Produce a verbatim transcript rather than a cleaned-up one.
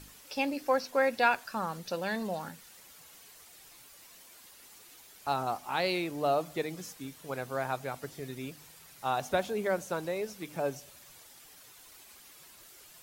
candy foursquare dot com to learn more. Uh, I love getting to speak whenever I have the opportunity, uh, especially here on Sundays, because